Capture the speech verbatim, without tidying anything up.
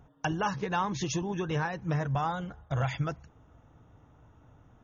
अल्लाह के नाम से शुरू जो निहायत मेहरबान रहमत